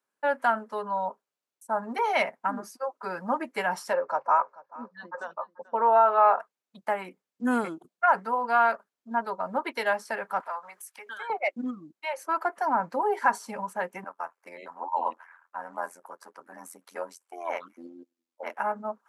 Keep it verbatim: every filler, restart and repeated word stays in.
コンサルタントのさんで、あの、すごく伸びてらっしゃる方、なんかフォロワーがいたり、うん、動画などが伸びてらっしゃる方を見つけて、うん、でそういう方がどういう発信をされているのかっていうのを、あのまずこうちょっと分析をして、であの